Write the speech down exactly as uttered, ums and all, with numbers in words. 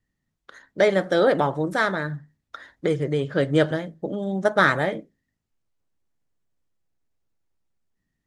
Đây là tớ phải bỏ vốn ra mà, để phải để khởi nghiệp đấy cũng vất vả đấy.